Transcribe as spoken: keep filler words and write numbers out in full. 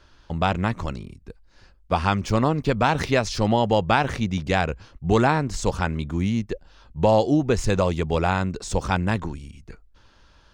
بر نکنید و همچنان که برخی از شما با برخی دیگر بلند سخن میگویید با او به صدای بلند سخن نگویید.